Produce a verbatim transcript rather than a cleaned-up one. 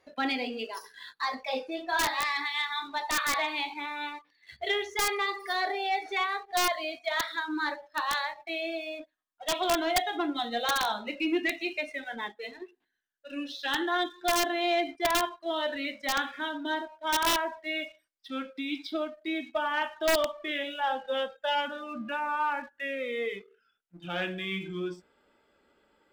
बने रहिएगा। और कैसे कर रहे हैं हम बता रहे हैं, रुसा ना करे जा करे जा हमार फाटे। देखो ना ये तो बनवाल जला, लेकिन ये देखिए कैसे बनाते हैं। रुसा ना करे जा करे जा हमार फाटे, छोटी छोटी बातों पे लगता डांटे, धनी घुस